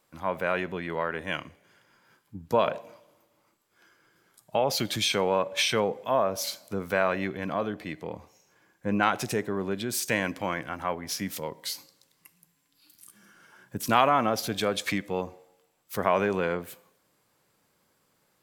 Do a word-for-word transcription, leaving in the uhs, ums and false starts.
and how valuable you are to him, but also to show, up, show us the value in other people, and not to take a religious standpoint on how we see folks. It's not on us to judge people for how they live